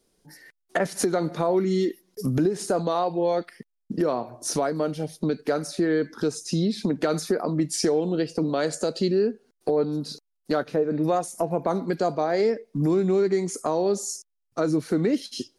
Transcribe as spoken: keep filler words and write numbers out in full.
F C Sankt Pauli, Blister Marburg, ja, zwei Mannschaften mit ganz viel Prestige, mit ganz viel Ambition Richtung Meistertitel. Und ja, Kelvin, du warst auf der Bank mit dabei, null null ging es aus. Also für mich